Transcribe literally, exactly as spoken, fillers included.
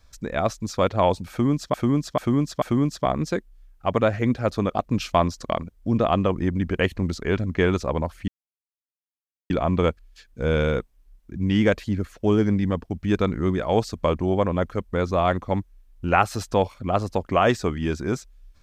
ersten zweitausendfünfundzwanzig, aber da hängt halt so ein Rattenschwanz dran. Unter anderem eben die Berechnung des Elterngeldes, aber noch viel, viel andere äh, negative Folgen, die man probiert dann irgendwie auszubaldowern. Und dann könnte man ja sagen, komm, lass es doch, lass es doch gleich so, wie es ist.